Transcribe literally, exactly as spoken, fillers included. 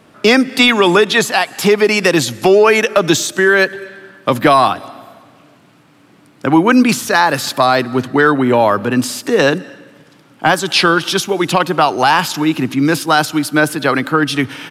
empty religious activity that is void of the Spirit of God. That we wouldn't be satisfied with where we are, but instead, as a church, just what we talked about last week, and if you missed last week's message, I would encourage you to